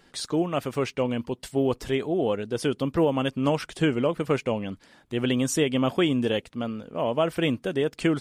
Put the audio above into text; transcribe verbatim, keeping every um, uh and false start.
skorna för första gången på två, tre år. Dessutom provar man ett norskt huvudlag för första gången. Det är väl ingen segermaskin direkt, men ja, varför inte? Det är ett kul